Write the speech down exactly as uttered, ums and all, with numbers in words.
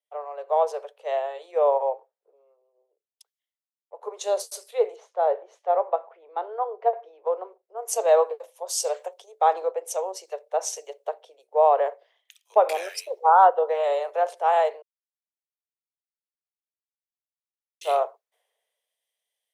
erano le cose, perché io mh, ho cominciato a soffrire di sta, di sta roba qui, ma non capivo, non, non sapevo che fossero attacchi di panico, pensavo si trattasse di attacchi di cuore. Poi mi hanno Ok. spiegato che in realtà è... cioè,